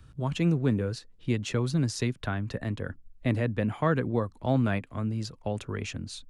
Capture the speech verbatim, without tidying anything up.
Watching the windows, he had chosen a safe time to enter, and had been hard at work all night on these alterations.